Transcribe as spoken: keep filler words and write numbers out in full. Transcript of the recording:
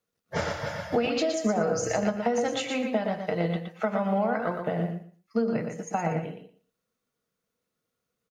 Wages rose and the peasantry benefited from a more open, fluid society.